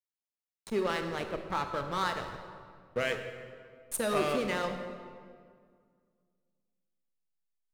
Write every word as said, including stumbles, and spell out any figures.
to I'm like a proper model. Right. So, um, you know,